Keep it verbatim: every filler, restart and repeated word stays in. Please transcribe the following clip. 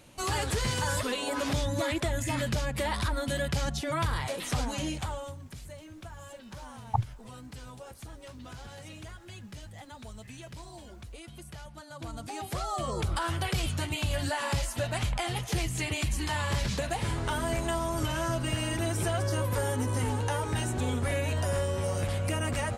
Underneath the neon lights, baby, electricity tonight, baby. I know love, it is such a funny thing, a mystery, oh, gotta get